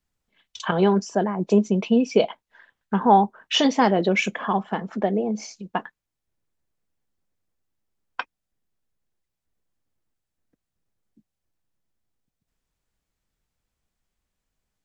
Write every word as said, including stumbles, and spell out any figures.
常用词来进行听写，然后剩下的就是靠反复的练习吧。